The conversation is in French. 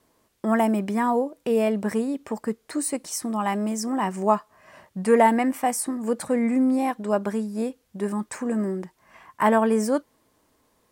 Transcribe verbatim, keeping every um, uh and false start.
On la met bien haut et elle brille pour que tous ceux qui sont dans la maison la voient. De la même façon, votre lumière doit briller devant tout le monde. Alors les autres